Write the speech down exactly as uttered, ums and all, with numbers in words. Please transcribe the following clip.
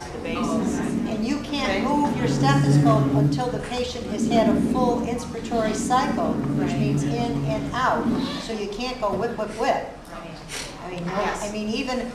The basis. And you can't move your stethoscope until the patient has had a full inspiratory cycle, which means in and out. So you can't go whip, whip, whip. I mean, yes. I mean, even